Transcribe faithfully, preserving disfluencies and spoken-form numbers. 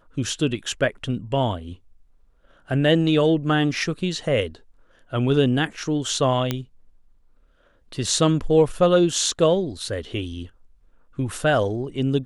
who stood expectant by. And then the old man shook his head, and with a natural sigh, "'Tis some poor fellow's skull," said he, "who fell in the